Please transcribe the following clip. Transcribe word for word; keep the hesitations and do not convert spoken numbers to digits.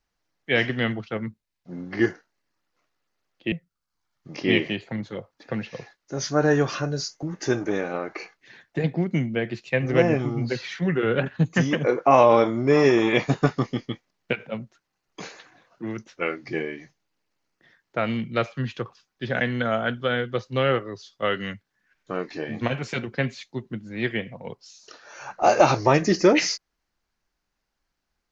Ja, gib mir einen Buchstaben. G. G. G. Nee, okay, ich komme nicht, komm nicht raus. Das war der Johannes Gutenberg. Der Gutenberg, ich kenne sogar Mensch. Die Gutenberg-Schule. Die, äh, oh, nee. Verdammt. Gut. Okay. Dann lass mich doch dich ein, ein, ein was Neueres fragen. Okay. Du meintest ja, du kennst dich gut mit Serien aus. Ah, meinte ich das?